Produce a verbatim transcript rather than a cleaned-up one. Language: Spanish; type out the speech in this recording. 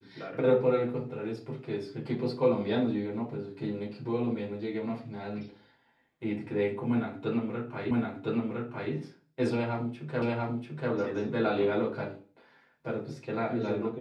Claro. Pero por el contrario es porque es equipos colombianos. Yo digo, no, pues que un equipo colombiano llegue a una final y quede como en alto nombre del país, en alto nombre del país, eso deja mucho que, deja mucho que hablar de, de la liga local. Pero pues que la, Y eso la, es lo